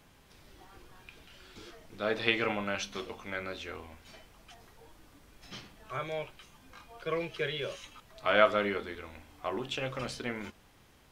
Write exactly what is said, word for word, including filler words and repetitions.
Dajde da igramo nešto dok ne nađe ovo. Ajmo Kronke Rio. A ja ga Rio da igramo. A Luće neko na stream